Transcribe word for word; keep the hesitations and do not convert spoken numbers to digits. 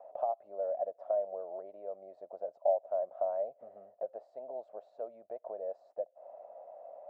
popular at a time where radio music was at its all-time high, mm-hmm. that the singles were so ubiquitous that